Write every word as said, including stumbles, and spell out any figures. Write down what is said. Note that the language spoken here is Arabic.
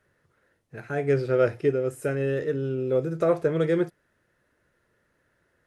حاجة شبه كده، بس يعني اللي والدتي بتعرف تعمله جامد.